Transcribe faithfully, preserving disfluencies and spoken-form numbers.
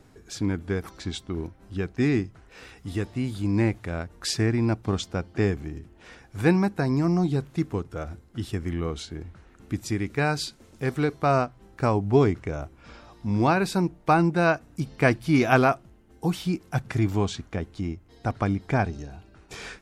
συνεντεύξεις του. Γιατί? Γιατί η γυναίκα ξέρει να προστατεύει. «Δεν μετανιώνω για τίποτα», είχε δηλώσει. «Πιτσιρικάς έβλεπα καουμπόικα. Μου άρεσαν πάντα οι κακοί, αλλά όχι ακριβώς οι κακοί, τα παλικάρια».